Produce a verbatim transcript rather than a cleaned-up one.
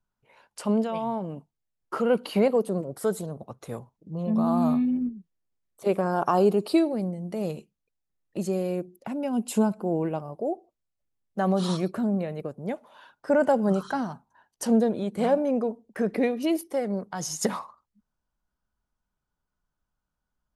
네. 점점 그럴 기회가 좀 없어지는 것 같아요. 뭔가 음, 제가 아이를 키우고 있는데 이제 한 명은 중학교 올라가고 나머지는 육 학년이거든요. 그러다 보니까 점점 이 네. 대한민국 그 교육 시스템 아시죠?